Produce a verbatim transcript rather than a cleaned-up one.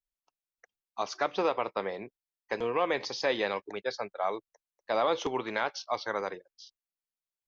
Els caps de departament, que normalment s'asseien al Comitè Central, quedaven subordinats als secretariats.